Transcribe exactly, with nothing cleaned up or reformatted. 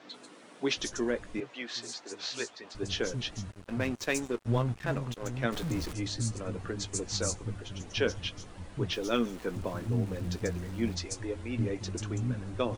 wish to correct the abuses that have slipped into the Church, and maintain that one cannot, on account of these abuses, deny the principle itself of the Christian Church, which alone can bind all men together in unity and be a mediator between men and God.